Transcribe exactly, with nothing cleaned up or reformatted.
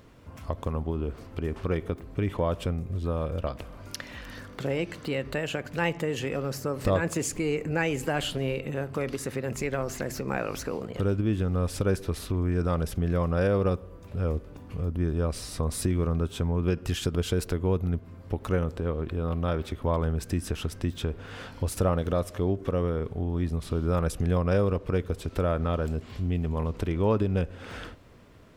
ako nam bude prije projekat prihvaćen za rad? Projekt je težak, najteži, odnosno financijski najizdašniji koji bi se financirao sredstvima Europske unije. Predviđena sredstva su jedanaest milijuna eura. Evo, ja sam siguran da ćemo u dvije tisuće dvadeset šeste. godini pokrenuti evo, jedan od najvećih vala investicija što se tiče od strane gradske uprave u iznosu od jedanaest milijuna eura. Projekat će trajati naredne minimalno tri godine.